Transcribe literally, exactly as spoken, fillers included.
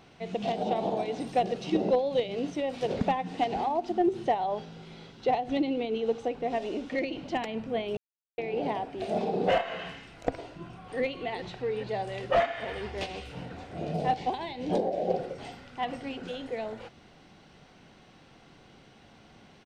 At the Pet Shop Boys, we've got the two Goldens who have the back pen all to themselves. Jasmine and Minnie looks like they're having a great time playing. Very happy. Great match for each other, Golden girls. Have fun. Have a great day, girls.